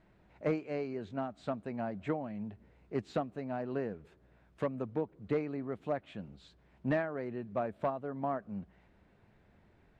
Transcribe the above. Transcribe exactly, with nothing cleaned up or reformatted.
A A is not something I joined, it's something I live. From the book Daily Reflections, narrated by Father Martin.